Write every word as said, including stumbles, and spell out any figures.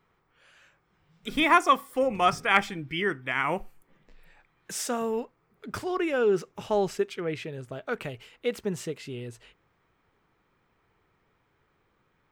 He has a full mustache and beard now. So, Claudio's whole situation is like, okay, it's been six years.